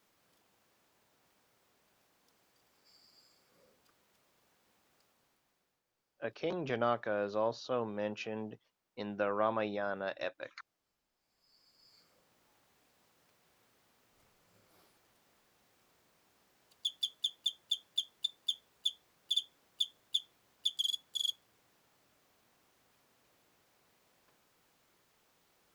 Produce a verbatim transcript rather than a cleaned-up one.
A king Janaka is also mentioned in the Ramayana epic.